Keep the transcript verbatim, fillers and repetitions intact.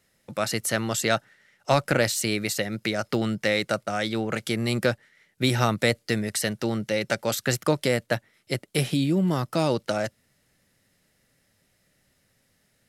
jopa sitten semmoisia aggressiivisempia tunteita tai juurikin niin kuin vihan, pettymyksen tunteita, koska sitten kokee, että et ei jumakauta, että